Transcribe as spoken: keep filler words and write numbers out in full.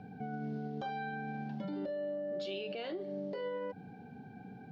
G again.